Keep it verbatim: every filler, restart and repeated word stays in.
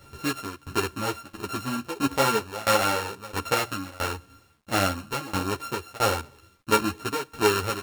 future to get most, which is an important part of why I, why we're talking now. Um, don't want to look so hard, but we predict where we're headed